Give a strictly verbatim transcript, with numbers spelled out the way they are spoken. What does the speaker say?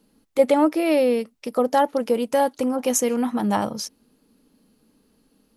Te tengo que, que cortar porque ahorita tengo que hacer unos mandados.